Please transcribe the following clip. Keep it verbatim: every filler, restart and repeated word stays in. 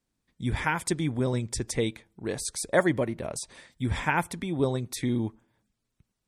You have to be willing to take risks. Everybody does. You have to be willing to